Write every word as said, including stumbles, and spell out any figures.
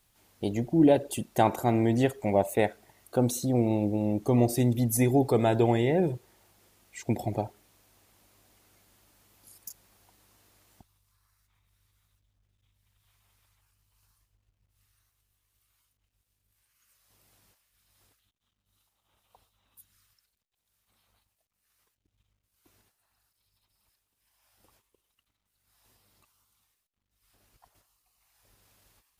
Et du coup, là, tu es en train de me dire qu'on va faire comme si on, on commençait une vie de zéro comme Adam et Ève. Je comprends pas.